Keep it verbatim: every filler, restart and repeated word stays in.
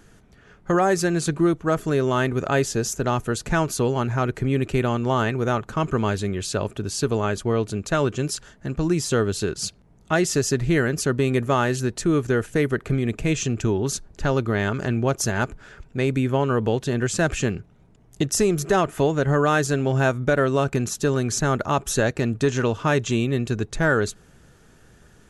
Horizon is a group roughly aligned with ISIS that offers counsel on how to communicate online without compromising yourself to the civilized world's intelligence and police services. ISIS adherents are being advised that two of their favorite communication tools, Telegram and WhatsApp, may be vulnerable to interception. It seems doubtful that Horizon will have better luck instilling sound OPSEC and digital hygiene into the terrorist